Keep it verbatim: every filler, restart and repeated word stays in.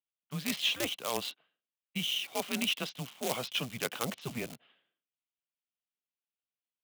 Du siehst schlecht aus. Ich hoffe nicht, dass du vorhast, schon wieder krank zu werden.